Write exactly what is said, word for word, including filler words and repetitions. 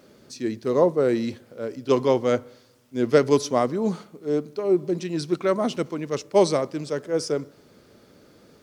I torowe, i, i drogowe we Wrocławiu. To będzie niezwykle ważne, ponieważ poza tym zakresem